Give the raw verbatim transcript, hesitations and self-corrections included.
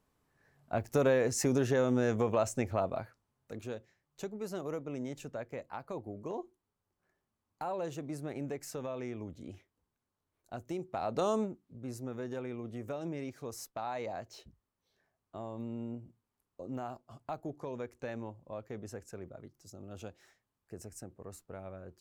a ktoré si udržiavame vo vlastných hlavách. Takže čo by sme urobili niečo také ako Google, ale že by sme indexovali ľudí. A tým pádom by sme vedeli ľudí veľmi rýchlo spájať um, na akúkoľvek tému, o akej by sa chceli baviť. To znamená, že keď sa chcem porozprávať